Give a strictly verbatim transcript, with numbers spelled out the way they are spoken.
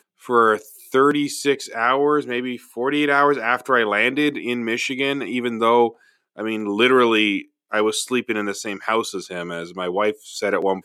for thirty-six hours, maybe forty-eight hours after I landed in Michigan, even though, I mean, literally I was sleeping in the same house as him. As my wife said at one